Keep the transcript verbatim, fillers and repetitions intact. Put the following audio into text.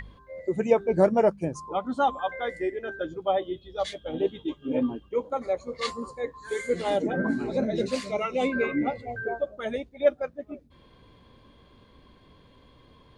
तो फिर ये अपने घर में रखें इसको। डॉक्टर साहब, आपका एक देरीना तजुर्बा है, ये चीज़ आपने पहले भी देखी है। जो कल नेशनल कॉन्फ्रेंस का एक स्टेटमेंट आया था, अगर इलेक्शन कराना ही नहीं था तो पहले ही क्लियर करते कि